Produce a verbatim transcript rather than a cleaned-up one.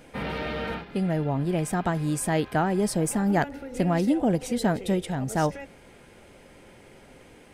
英女王伊麗莎白二世九十一歲生日，成為英國歷史上最長壽